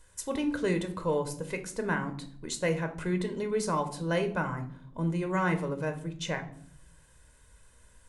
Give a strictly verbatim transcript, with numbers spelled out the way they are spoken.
This would include, of course, the fixed amount which they had prudently resolved to lay by on the arrival of every cheque.